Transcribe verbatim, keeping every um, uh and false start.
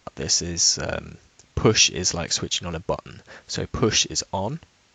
This is um, push is like switching on a button. So push is on,